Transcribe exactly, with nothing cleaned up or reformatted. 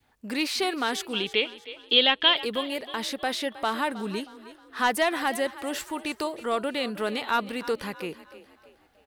গ্রীষ্মের মাসগুলিতে এলাকা এবং এর আশেপাশের পাহাড়গুলি হাজার হাজার প্রস্ফুটিত রডোডেনড্রনে আবৃত থাকে।